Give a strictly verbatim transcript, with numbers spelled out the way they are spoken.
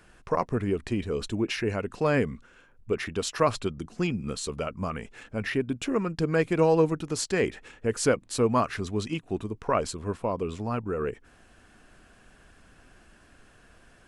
property of Tito's to which she had a claim, but she distrusted the cleanness of that money, and she had determined to make it all over to the state, except so much as was equal to the price of her father's library.